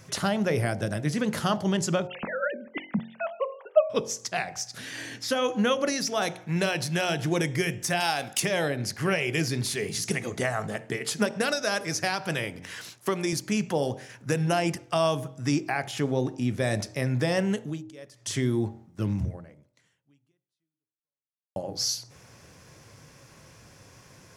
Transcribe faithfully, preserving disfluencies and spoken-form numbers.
time they had that night. There's even compliments about those texts. So nobody's like, nudge, nudge, what a good time. Karen's great, isn't she? She's going to go down, that bitch. Like, none of that is happening from these people the night of the actual event. And then we get to the morning. We get to calls.